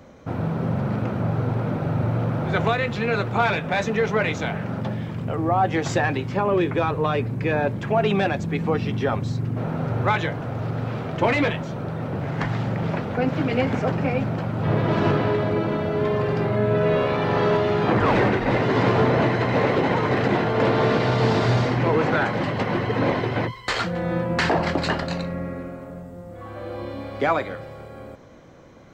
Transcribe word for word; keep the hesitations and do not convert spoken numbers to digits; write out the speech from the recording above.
There's a flight engineer and the pilot. Passengers ready, sir. Uh, Roger, Sandy. Tell her we've got like uh, twenty minutes before she jumps. Roger. twenty minutes. twenty minutes, okay. What was that? Gallagher.